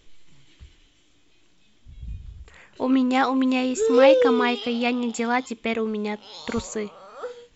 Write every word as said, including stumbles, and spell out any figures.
у меня у меня есть майка майка я не дела теперь у меня трусы